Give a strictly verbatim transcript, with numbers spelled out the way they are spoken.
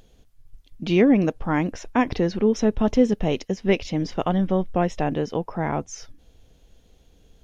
During the pranks, actors would also participate as victims for uninvolved bystanders or crowds.